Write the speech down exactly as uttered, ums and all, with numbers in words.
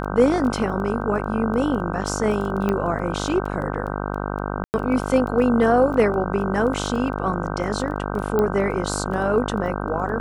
Then tell me what you mean by saying you are a sheep herder. Don't you think we know there will be no sheep on the desert before there is snow to make water